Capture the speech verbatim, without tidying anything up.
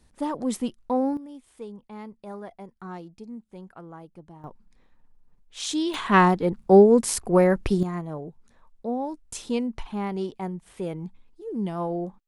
That was the only thing Aunt Ella and I didn't think alike about. She had an old square piano, all tin-panny and thin, you know.